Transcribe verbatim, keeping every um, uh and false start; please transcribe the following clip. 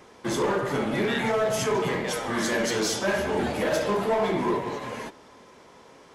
Resort Community Art Showcase presents a special guest performing group.